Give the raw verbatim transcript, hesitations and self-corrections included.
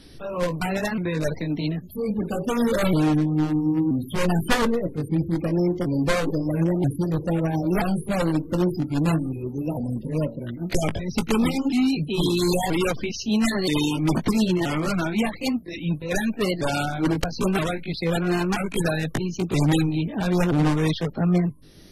más grande de la Argentina. Sí, que pasó en zona sur, específicamente en el norte de la isla nació estaba Alianza del Príncipe Mangui, digamos, entre otros, ¿no? El Príncipe Mangui y había oficina de Mestrina, bueno, había gente, integrante de la agrupación naval que llegaron al mar, que la de Príncipe Mangui, había uno de ellos también.